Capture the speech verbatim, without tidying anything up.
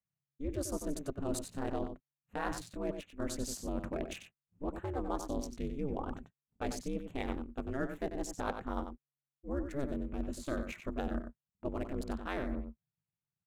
You just listened to the post titled Fast Twitched versus Slow Twitched. What kind of muscles do you want? By Steve Cam of nerd fitness dot com. We're driven by the search for better, but when it comes to hiring,